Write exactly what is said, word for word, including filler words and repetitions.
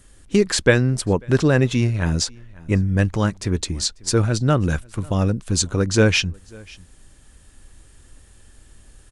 He expends what little energy he has in mental activities, so has none left for violent physical exertion.